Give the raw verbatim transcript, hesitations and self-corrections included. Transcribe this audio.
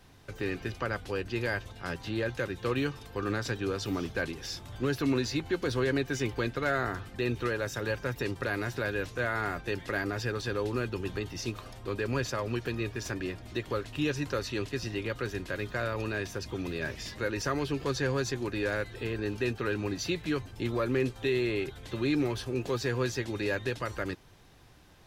pertinentes para poder llegar allí al territorio con unas ayudas humanitarias. Nuestro municipio pues obviamente se encuentra dentro de las alertas tempranas, la alerta temprana cero cero uno del dos mil veinticinco, donde hemos estado muy pendientes también de cualquier situación que se llegue a presentar en cada una de estas comunidades. Realizamos un consejo de seguridad en, dentro del municipio, igualmente tuvimos un consejo de seguridad departamental